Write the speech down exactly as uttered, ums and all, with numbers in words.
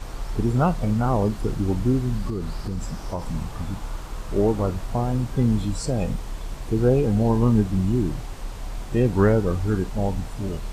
It is not acknowledged that you will do them good, Vincent often repeated, or by the fine things you say, for they are more learned than you. They have read or heard it all before.